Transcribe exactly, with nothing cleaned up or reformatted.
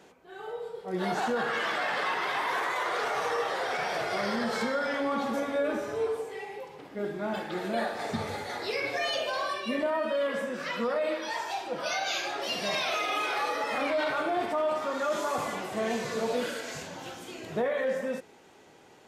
Are you sure? Are you sure you want to do this? Good night. Good night. You're great, boy. You know, there's this great. I'm gonna, I'm gonna talk, so no talking, okay? There is this